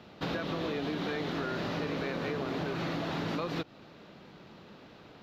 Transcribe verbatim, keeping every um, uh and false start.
Definitely a new thing for Eddie Van Halen, because most of